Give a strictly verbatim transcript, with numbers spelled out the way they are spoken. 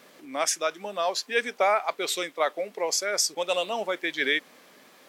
na cidade de Manaus e evitar a pessoa entrar com um processo quando ela não vai ter direito.